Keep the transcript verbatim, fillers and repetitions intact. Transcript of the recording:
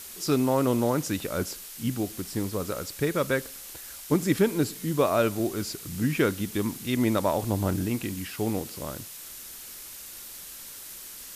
neunundneunzig als E-Book bzw. als Paperback. Und Sie finden es überall, wo es Bücher gibt. Wir geben Ihnen aber auch nochmal einen Link in die Shownotes rein.